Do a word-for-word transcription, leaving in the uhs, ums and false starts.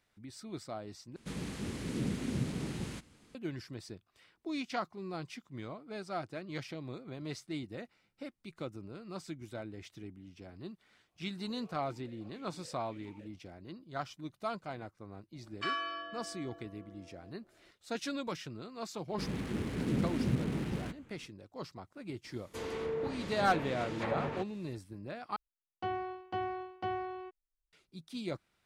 bir sıvı sayesinde dönüşmesi. Bu hiç aklından çıkmıyor ve zaten yaşamı ve mesleği de hep bir kadını nasıl güzelleştirebileceğinin, cildinin tazeliğini nasıl sağlayabileceğinin, yaşlılıktan kaynaklanan izleri nasıl yok edebileceğinin, saçını başını nasıl hoş bir kavuşturabileceğinin peşinde koşmakla geçiyor. Bu ideal veya rüya onun nezdinde iki yakın